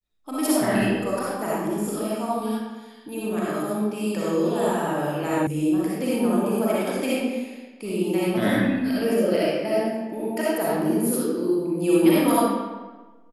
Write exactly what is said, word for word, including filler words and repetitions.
Không biết trong này có cắt giảm nhân sự hay không nhá. Nhưng mà ở công ty tớ là làm về marketing, nó liên quan đến marketing. Kỳ này marketing À, bây giờ lại đang cắt giảm nhân sự nhiều nhất luôn.